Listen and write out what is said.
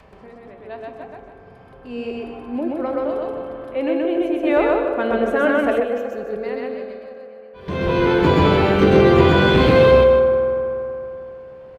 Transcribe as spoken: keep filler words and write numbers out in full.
Y muy pronto, en un inicio, cuando empezaron a salir las primeras